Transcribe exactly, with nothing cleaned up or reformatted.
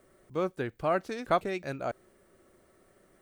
birthday party, cupcake and ice.